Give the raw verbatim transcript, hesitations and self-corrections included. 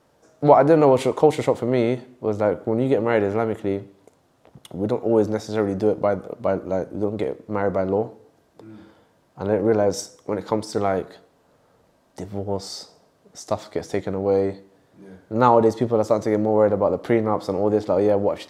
what I didn't know was a culture shock for me was like when you get married Islamically, we don't always necessarily do it by by like we don't get married by law. Mm. And I didn't realize when it comes to like divorce, stuff gets taken away. Yeah. Nowadays people are starting to get more worried about the prenups and all this. Like, yeah, what if she